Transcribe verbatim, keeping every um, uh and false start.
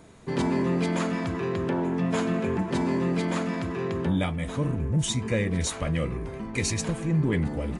La mejor música en español que se está haciendo en cualquier